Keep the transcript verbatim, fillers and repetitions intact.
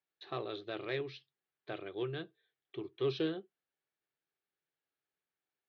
Sales de Reus, Tarragona, Tortosa...